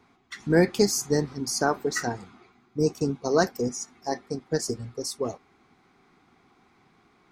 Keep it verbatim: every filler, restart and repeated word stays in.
Merkys then himself resigned, making Paleckis acting president as well.